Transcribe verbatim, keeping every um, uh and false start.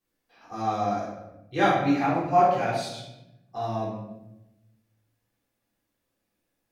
Uh, yeah, we have a podcast. Um,